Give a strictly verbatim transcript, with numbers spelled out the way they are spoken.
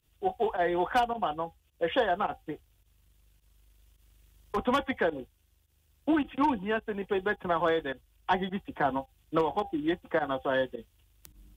o khano mano e hwe ya na ate automatically unti o nia se ni pe betena ho yeden agigi sika no na wo kopi ye sika na so yeden